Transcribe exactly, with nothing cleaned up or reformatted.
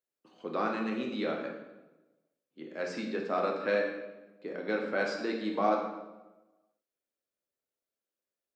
खुदा ने नहीं दिया है। ये ऐसी जसारत है कि अगर फैसले की बात